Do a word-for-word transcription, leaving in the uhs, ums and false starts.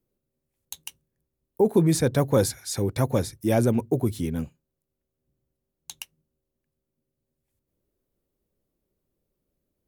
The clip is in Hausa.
Uku bisa takwas sau takwas ya zama uku kenan.